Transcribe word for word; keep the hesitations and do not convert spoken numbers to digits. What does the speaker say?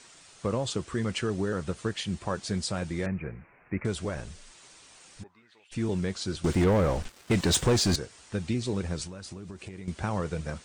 But also premature wear of the friction parts inside the engine, because when the diesel fuel mixes with the oil, it displaces it. The diesel it has less lubricating power than the